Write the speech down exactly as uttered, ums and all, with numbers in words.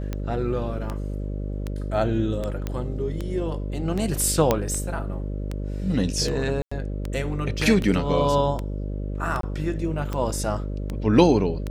Allora, allora, quando io... E non è il sole, è strano. Non è il sole. Eh, è un oggetto... È più di una cosa. Ah, più di una cosa. Proprio l'oro.